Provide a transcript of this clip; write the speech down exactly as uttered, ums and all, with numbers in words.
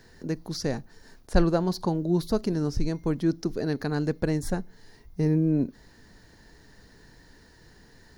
de CUSEA. Saludamos con gusto a quienes nos siguen por YouTube en el canal de prensa. En...